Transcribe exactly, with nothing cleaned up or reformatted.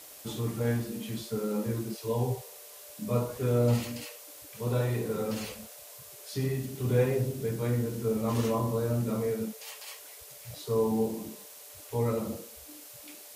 surface, which is a little bit slow. But uh, what I uh, see today, they play with the number one player, Damir. So for uh,